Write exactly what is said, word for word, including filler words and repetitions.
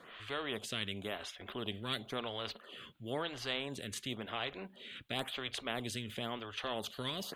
very exciting guests, including rock journalist Warren Zanes and Stephen Hayden, Backstreet Magazine founder Charles Cross,